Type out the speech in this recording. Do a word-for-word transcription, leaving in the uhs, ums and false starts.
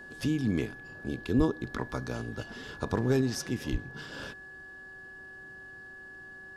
В фильме, не кино и пропаганда, а пропагандистский фильм.